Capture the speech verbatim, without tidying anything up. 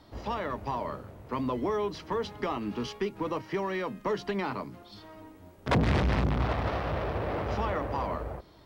Firepower, from the world's first gun to speak with the fury of bursting atoms. Firepower.